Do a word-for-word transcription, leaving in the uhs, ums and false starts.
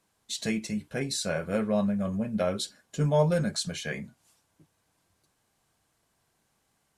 H T T P server running on Windows to my Linux machine.